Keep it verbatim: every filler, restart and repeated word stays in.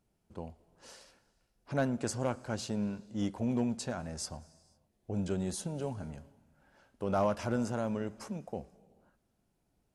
또 하나님께서 허락하신 이 공동체 안에서 온전히 순종하며 또 나와 다른 사람을 품고